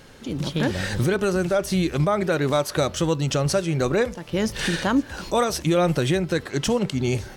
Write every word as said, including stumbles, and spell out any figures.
Dzień dobry. W reprezentacji Magda Rywacka, przewodnicząca. Dzień dobry. Tak jest, witam. Oraz Jolanta Ziętek, członkini